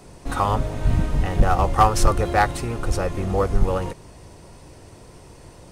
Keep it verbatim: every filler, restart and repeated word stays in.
com, and uh, I'll promise I'll get back to you because I'd be more than willing to